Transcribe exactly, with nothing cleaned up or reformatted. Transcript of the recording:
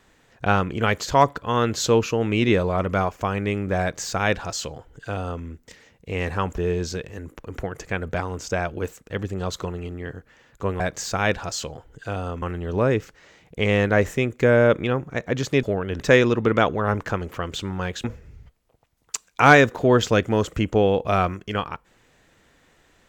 Um, you know, I talk on social media a lot about finding that side hustle um, and how it is important to kind of balance that with everything else going in your going on that side hustle um, on in your life. And I think, uh, you know, I, I just need important to tell you a little bit about where I'm coming from, some of my experience. I, of course, like most people, um, you know, I,